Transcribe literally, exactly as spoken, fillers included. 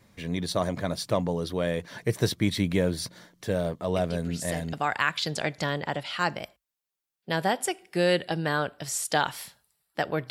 And you just saw him kind of stumble his way. It's the speech he gives to Eleven. fifty percent and of our actions are done out of habit. Now, that's a good amount of stuff that we're